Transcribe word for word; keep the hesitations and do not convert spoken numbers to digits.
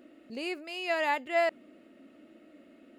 Leave me your address.